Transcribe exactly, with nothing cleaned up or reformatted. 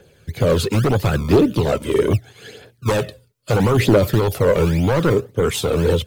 Because even if I did love you, that an emotion I feel for another person is